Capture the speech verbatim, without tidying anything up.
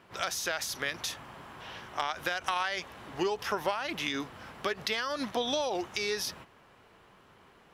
assessment uh, that I will provide you, but down below is